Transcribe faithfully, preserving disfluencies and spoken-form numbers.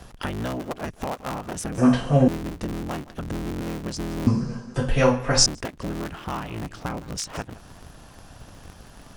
I know what I thought of as I went home in the light of the new year was the pale crescent that glimmered high in a cloudless heaven.